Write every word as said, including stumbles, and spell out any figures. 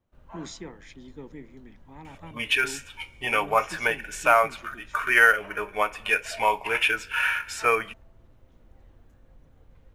路希尔是一个位于美国阿拉巴马 We just, you know, want to make the sounds pretty clear, and we don't want to get small glitches. So. You